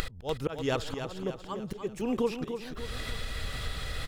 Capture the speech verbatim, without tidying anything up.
বদরাগী আর সামান্য পান থেকে চুন খসলে